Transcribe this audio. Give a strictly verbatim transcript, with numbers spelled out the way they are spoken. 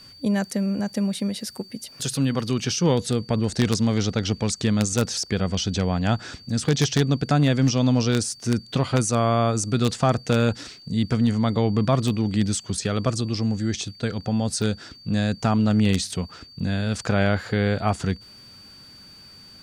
I na tym, na tym musimy się skupić. Coś, co mnie bardzo ucieszyło, co padło w tej rozmowie, że także polski M S Z wspiera wasze działania. Słuchajcie, jeszcze jedno pytanie. Ja wiem, że ono może jest trochę za zbyt otwarte i pewnie wymagałoby bardzo długiej dyskusji, ale bardzo dużo mówiłyście tutaj o pomocy tam na miejscu, w krajach Afryki.